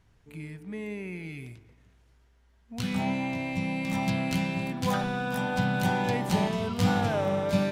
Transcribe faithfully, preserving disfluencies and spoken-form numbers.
Give me weed, wine.